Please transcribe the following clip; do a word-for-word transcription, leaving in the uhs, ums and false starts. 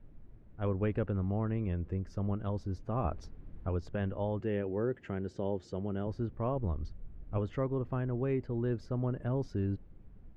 I would wake up in the morning and think someone else's thoughts. I would spend all day at work trying to solve someone else's problems. I would struggle to find a way to live someone else's